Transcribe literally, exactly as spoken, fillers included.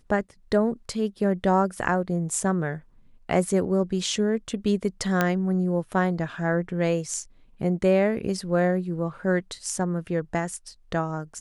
But don't take your dogs out in summer, as it will be sure to be the time when you will find a hard race, and there is where you will hurt some of your best dogs.